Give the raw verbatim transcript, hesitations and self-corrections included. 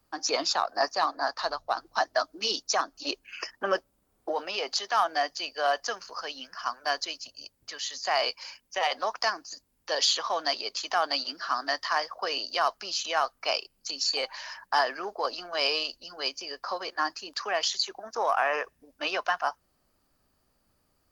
减少呢，这样呢它的还款能力降低。那么我们也知道呢，这个政府和银行呢最近就是在在 lockdown 的时候呢，也提到呢，银行呢它会要必须要给这些呃，如果因为因为这个 COVID 十九 突然失去工作而没有办法